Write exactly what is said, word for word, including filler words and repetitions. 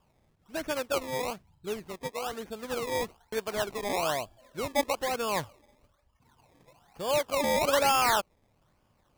Deja el entorno. Lo hizo Coco Gálvez, el número dos. Bien para el Coco. De un Papuano. Coco Bárbara.